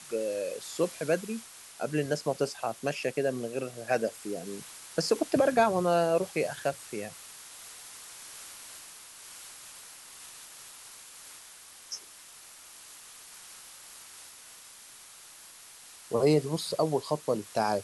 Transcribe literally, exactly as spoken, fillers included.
الصبح بدري قبل الناس ما تصحى، اتمشى كده من غير هدف يعني، بس كنت برجع وانا روحي اخف يعني. وهي دي بص اول خطوه للتعافي.